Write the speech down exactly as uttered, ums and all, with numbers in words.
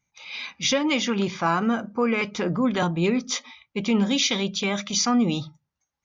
Jeune et jolie femme, Paulette Gulderbilt est une riche héritière qui s'ennuie.